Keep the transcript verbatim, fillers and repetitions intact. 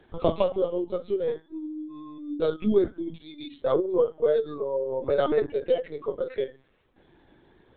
Papà una valutazione da due punti di vista. Uno è quello meramente tecnico, perché